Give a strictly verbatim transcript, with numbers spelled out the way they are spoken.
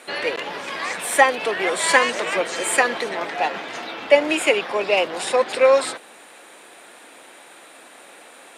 Santo Dios, Santo fuerte, Santo inmortal, ten misericordia de nosotros.